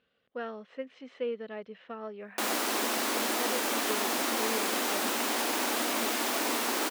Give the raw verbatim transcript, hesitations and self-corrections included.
Well, since you say that I defile your house, I decided to do it with you instead.